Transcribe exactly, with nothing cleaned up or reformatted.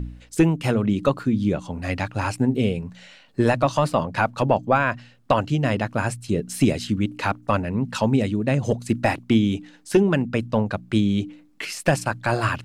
ซึ่งแคโรลีก็คือเหยื่อของนายดักลาสนั่นเองและก็ข้อสองครับเขาบอกว่าตอนที่นายดักลาสเสียชีวิตครับตอนนั้นเขามีอายุได้หกสิบแปดปีซึ่งมันไปตรงกับปีคริสตศักราช